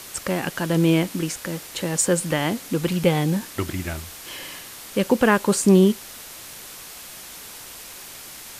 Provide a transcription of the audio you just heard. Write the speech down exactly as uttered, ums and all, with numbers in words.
akademie blízké ČSSD. Dobrý den. Dobrý den. Jakub Rákosník,